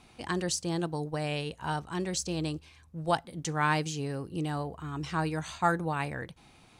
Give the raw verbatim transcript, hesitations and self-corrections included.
understandable way of understanding what drives you, you know, um, how you're hardwired.